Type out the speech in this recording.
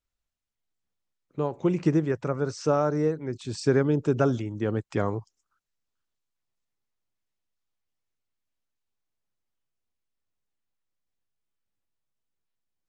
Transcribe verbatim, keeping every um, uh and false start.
No, quelli che devi attraversare necessariamente dall'India, mettiamo.